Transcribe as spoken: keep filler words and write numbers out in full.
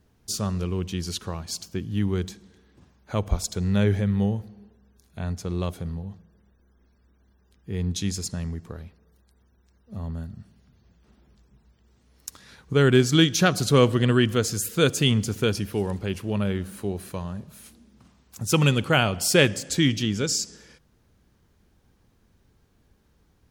Son, the Lord Jesus Christ, that you would help us to know him more and to love him more. In Jesus' name we pray. Amen. Well, there it is, Luke chapter twelve. We're going to read verses thirteen to thirty-four on page ten forty-five. And someone in the crowd said to Jesus,